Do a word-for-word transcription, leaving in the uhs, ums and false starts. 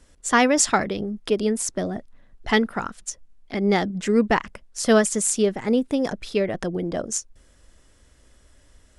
Cyrus Harding, Gideon Spilett, Pencroft, and Neb drew back so as to see if anything appeared at the windows.